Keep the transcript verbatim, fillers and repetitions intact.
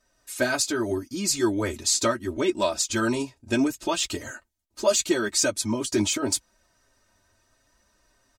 Faster or easier way to start your weight loss journey than with PlushCare. PlushCare accepts most insurance.